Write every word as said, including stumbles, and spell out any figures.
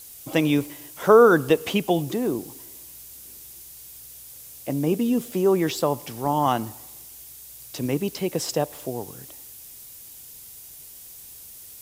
something you've heard that people do. And maybe you feel yourself drawn to maybe take a step forward.